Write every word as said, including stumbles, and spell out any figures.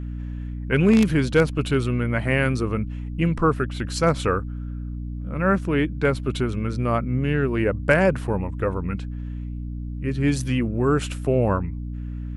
and leave his despotism in the hands of an imperfect successor, an earthly despotism is not merely a bad form of government, it is the worst form.